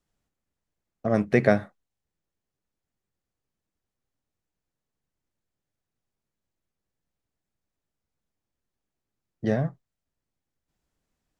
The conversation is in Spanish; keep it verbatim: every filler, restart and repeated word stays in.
La manteca. ¿Ya?